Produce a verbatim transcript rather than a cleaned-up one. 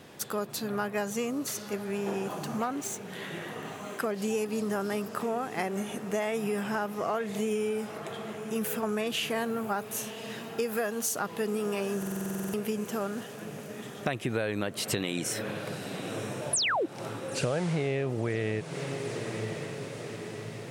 It's got magazines every two months called the Avignon Echo, and there you have all the information, what events happening in Vinton. Thank you very much, Denise. So I'm here with